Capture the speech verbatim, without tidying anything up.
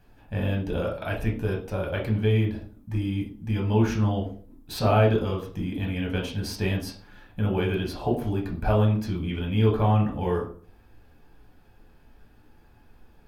And uh, I think that uh, I conveyed the the emotional side of the anti-interventionist stance in a way that is hopefully compelling to even a neocon or